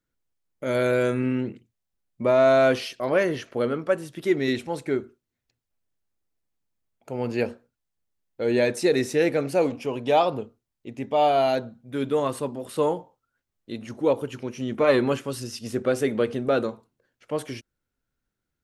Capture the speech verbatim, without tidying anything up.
Euh, Bah, je- en vrai, je pourrais même pas t'expliquer, mais je pense que, comment dire, euh, il y a, tu sais, il y a des séries comme ça où tu regardes et t'es pas dedans à cent pour cent et du coup, après, tu continues pas. Et moi, je pense que c'est ce qui s'est passé avec Breaking Bad, hein. Je pense que je